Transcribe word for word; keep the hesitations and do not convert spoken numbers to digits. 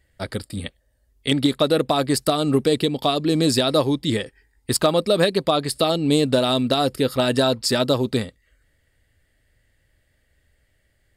करती हैं। इनकी कदर पाकिस्तान रुपए के मुकाबले में ज़्यादा होती है। इसका मतलब है कि पाकिस्तान में दरामदात के अखराजात ज़्यादा होते हैं।